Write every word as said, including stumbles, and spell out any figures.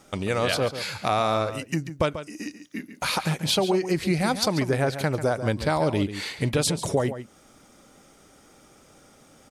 You know, yeah. so, uh, but, so if you have somebody that has kind of that mentality and doesn't quite